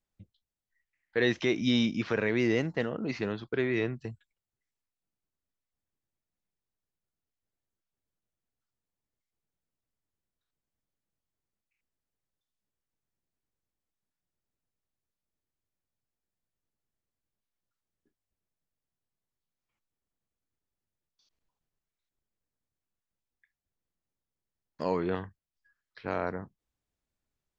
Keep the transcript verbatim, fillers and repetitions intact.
Pero es que, y, y fue re evidente, ¿no? Lo hicieron súper evidente. Obvio, claro.